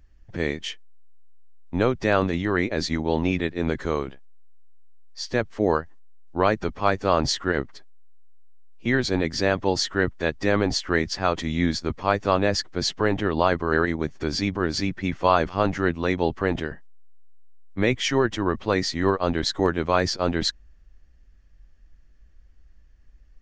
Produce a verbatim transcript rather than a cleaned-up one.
Page. Note down the U R I as you will need it in the code. Step four, write the Python script. Here's an example script that demonstrates how to use the Python E S C P A printer library with the Zebra Z P five hundred label printer. Make sure to replace your underscore device underscore